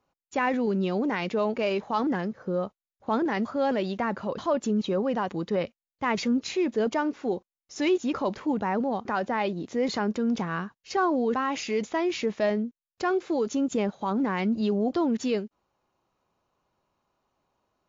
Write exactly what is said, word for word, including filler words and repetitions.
加入牛奶中给黄楠喝。黄楠喝了一大口后惊觉味道不对，大声斥责张父，随即口吐白沫倒在椅子上挣扎。上午八时三十分，张父惊见黄楠已无动静，